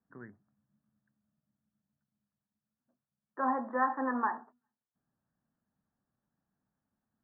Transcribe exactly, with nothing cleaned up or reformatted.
Agree. Go ahead, Jeff, and then Mike.